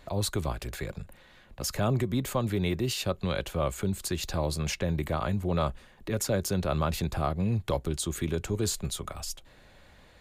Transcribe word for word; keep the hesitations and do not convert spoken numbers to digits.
ausgeweitet werden. Das Kerngebiet von Venedig hat nur etwa fünfzigtausend ständige Einwohner. Derzeit sind an manchen Tagen doppelt so viele Touristen zu Gast.